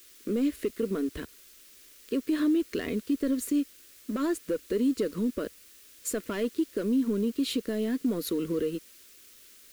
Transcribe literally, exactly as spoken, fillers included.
میں فکر مند تھا کیونکہ ہمیں کلائنٹ کی طرف سے بعض دفتری جگہوں پر صفائی کی کمی ہونے کی شکایات موصول ہو رہی